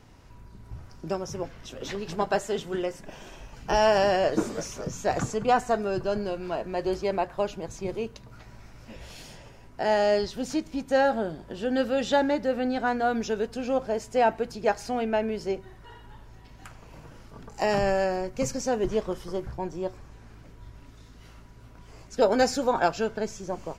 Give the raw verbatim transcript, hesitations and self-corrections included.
Non, c'est bon. J'ai dit que je m'en passais, je vous le laisse. Euh, c'est bien, ça me donne ma, ma deuxième accroche. Merci, Eric. Euh, je vous cite Peter. Je ne veux jamais devenir un homme. Je veux toujours rester un petit garçon et m'amuser. Euh, Qu'est-ce que ça veut dire, refuser de grandir? Parce qu'on a souvent... Alors, je précise encore.